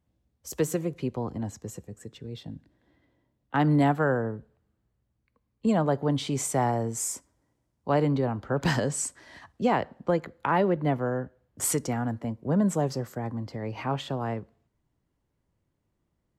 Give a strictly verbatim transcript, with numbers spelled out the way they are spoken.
specific people in a specific situation. I'm never, you know, like when she says, well, I didn't do it on purpose. Yeah, like I would never sit down and think, women's lives are fragmentary. How shall I